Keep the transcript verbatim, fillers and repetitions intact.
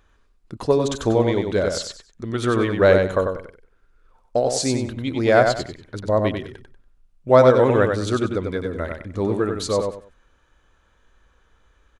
The closed colonial desk, the miserly rag carpet. All seemed mutely asking, as Bobby did, why their owner had deserted them the other night and delivered himself